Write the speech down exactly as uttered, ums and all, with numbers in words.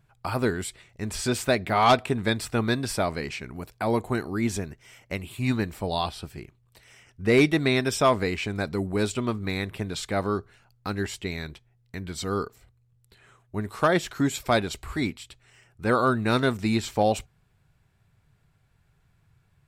Others insist that God convinced them into salvation with eloquent reason and human philosophy. They demand a salvation that the wisdom of man can discover, understand, and deserve. When Christ crucified is preached, there are none of these false